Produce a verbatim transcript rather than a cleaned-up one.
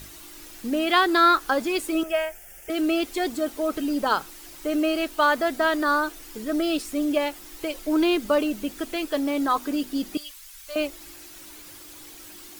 मेरा नांऽ अजय सिंह ऐ ते में झज्जर कोटली दा ते मेरे फादर दा नांऽ रमेश सिंह ऐ ते उ'नें बड़ी दिक्कतें कन्नै नौकरी कीती ते